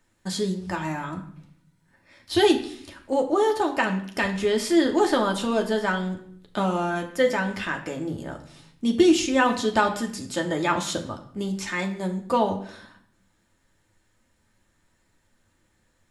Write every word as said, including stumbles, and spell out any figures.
那是应该啊。所以我我有种感感觉是，为什么出了这张呃这张卡给你了，你必须要知道自己真的要什么，你才能够